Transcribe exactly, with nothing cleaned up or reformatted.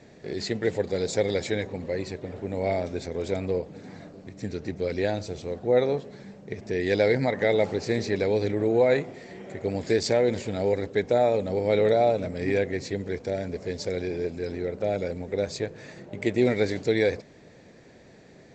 Eh, siempre fortalecer relaciones con países con los que uno va desarrollando distintos tipos de alianzas o acuerdos, este, y a la vez marcar la presencia y la voz del Uruguay, que como ustedes saben es una voz respetada, una voz valorada, en la medida que siempre está en defensa de la libertad, de la democracia, y que tiene una trayectoria de